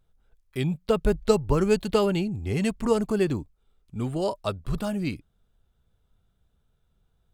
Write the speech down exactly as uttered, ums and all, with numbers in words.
ఇంత పెద్ద బరువెత్తుతావని నేనెప్పుడూ అనుకోలేదు! నువ్వో అద్భుతానివి!